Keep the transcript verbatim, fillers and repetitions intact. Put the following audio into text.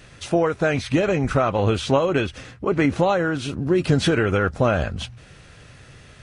For Thanksgiving, travel has slowed as would-be flyers reconsider their plans.